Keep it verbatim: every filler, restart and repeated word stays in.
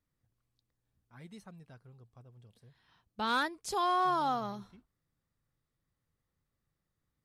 아이디 삽니다. 그런 거 받아본 적 없어요? 많죠. 아이디?